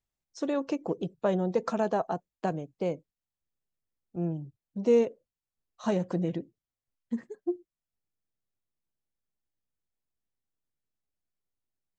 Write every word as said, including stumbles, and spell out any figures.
それを結構いっぱい飲んで体温めて、うん。で、早く寝る。